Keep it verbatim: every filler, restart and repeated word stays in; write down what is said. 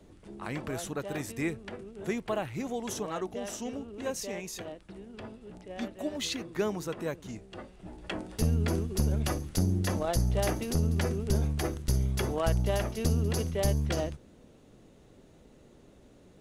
A impressora três D veio para revolucionar o consumo e a ciência. E como chegamos até aqui?